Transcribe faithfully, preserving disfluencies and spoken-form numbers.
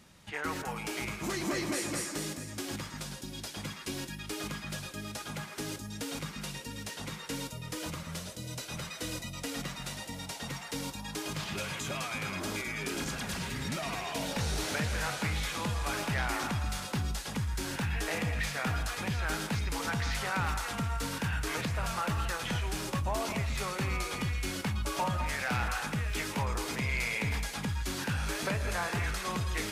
Quiero morir. The time is now. Μέτρα πίσω βαριά. Έριξα μέσα στη μοναξιά. Μες στα μάτια σου όλη η ζωή. Όνειρα και κορμί. Πέτρα ρίχνω και